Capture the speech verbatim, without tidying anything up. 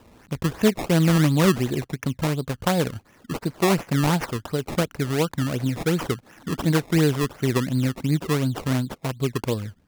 But to fix their minimum wages is to compel the proprietor, is to force the master to accept his workman as an associate, which interferes with freedom and makes mutual insurance obligatory.